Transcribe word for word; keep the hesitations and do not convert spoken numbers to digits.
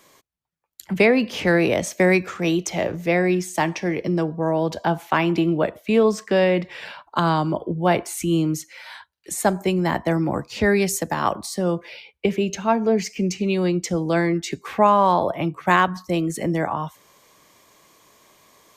very curious, very creative, very centered in the world of finding what feels good, um, what seems something that they're more curious about. So if a toddler is continuing to learn to crawl and grab things in their office,